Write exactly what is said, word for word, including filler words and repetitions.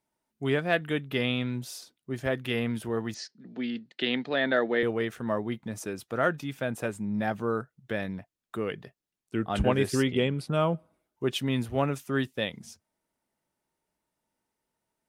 We have had good games. We've had games where we we game planned our way away from our weaknesses, but our defense has never been good. Through twenty-three games now, which means one of three things.